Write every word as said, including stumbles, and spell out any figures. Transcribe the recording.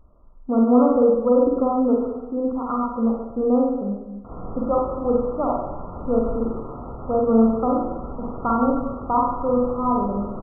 When one of those woebegone looks seemed to ask an explanation, the doctor would stop to repeat, whether in French, or Spanish, Basque or Italian,